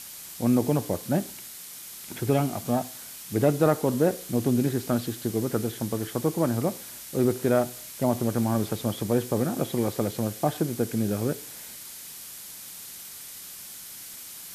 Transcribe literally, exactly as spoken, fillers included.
অন্য কোনো পথ নেই। সুতরাং আপনারা বিদাত যারা করবে, নতুন জিনিস ইসলামের সৃষ্টি করবে, তাদের সম্পর্কে সতর্কবাণী হলো ওই ব্যক্তিরা কিয়ামতের মাঠে মহানবী সাল্লাল্লাহু আলাইহি ওয়াসাল্লামের সুপারিশ পাবে না। রাসূলুল্লাহ সাল্লাল্লাহু আলাইহি ওয়াসাল্লামের পাশে তাদেরকে নিয়ে যাওয়া হবে।